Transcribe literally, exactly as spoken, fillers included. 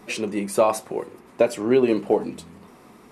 of the exhaust port. That's really important.